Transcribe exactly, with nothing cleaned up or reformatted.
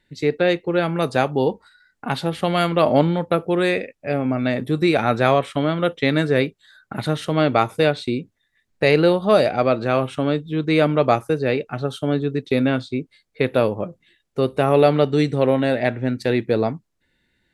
যেটাই করে আমরা যাব, আসার সময় আমরা অন্যটা করে, আহ, মানে যদি আ- যাওয়ার সময় আমরা ট্রেনে যাই, আসার সময় বাসে আসি, তাইলেও হয়। আবার যাওয়ার সময় যদি আমরা বাসে যাই, আসার সময় যদি ট্রেনে আসি, সেটাও হয়। তো তাহলে আমরা দুই ধরনের অ্যাডভেঞ্চারই পেলাম।